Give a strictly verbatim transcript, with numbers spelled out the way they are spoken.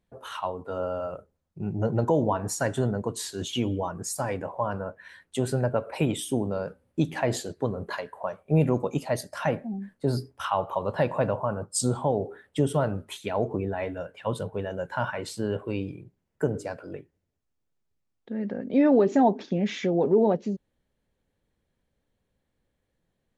好的能能够完赛，就是能够持续完赛的话呢，就是那个配速呢一开始不能太快，因为如果一开始太、嗯、就是跑跑得太快的话呢，之后就算调回来了调整回来了，它还是会更加的累。对的，因为我像我平时我如果我自己